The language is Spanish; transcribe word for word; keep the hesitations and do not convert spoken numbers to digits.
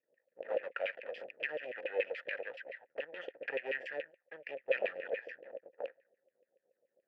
Los locales y la mayoría de los carros ambos regresan en tiempo reales.